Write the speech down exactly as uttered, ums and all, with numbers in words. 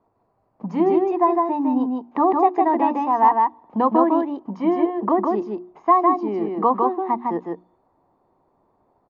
じゅういちばん線に到着の電車は上りじゅうごじさんじゅうごふん発。